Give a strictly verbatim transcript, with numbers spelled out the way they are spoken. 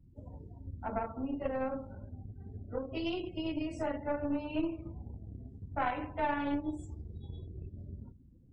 अब अपनी तरफ रोटेट कीजिए सर्कल में फाइव टाइम्स।